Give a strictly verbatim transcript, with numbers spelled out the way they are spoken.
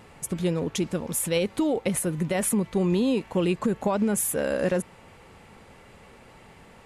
zastupljeno u čitavom svetu. E sad, gde smo tu mi, koliko je kod nas raz...